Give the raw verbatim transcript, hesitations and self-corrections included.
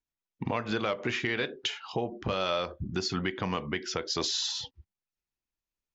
Mozilla appreciate it. Hope uh, this will become a big success.